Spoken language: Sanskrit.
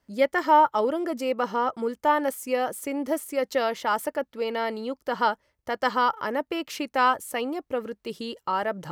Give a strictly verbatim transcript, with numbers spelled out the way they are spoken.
यतः औरङ्गजेबः मुल्तानस्य सिन्धस्य च शासकत्वेन नियुक्तः, ततः अनपेक्षिता सैन्यप्रवृत्तिः आरब्धा।